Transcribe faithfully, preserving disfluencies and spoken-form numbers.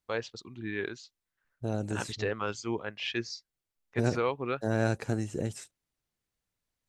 weißt, was unter dir ist, Ja, dann das habe ich da stimmt. immer so einen Schiss. Kennst Ja, du auch, oder? ja, ja, kann ich echt.